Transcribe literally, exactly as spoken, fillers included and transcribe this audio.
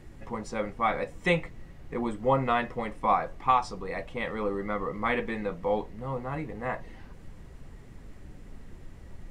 nine point seven five. I think it was one nine point five, possibly. I can't really remember. It might have been the Bolt. No, not even that.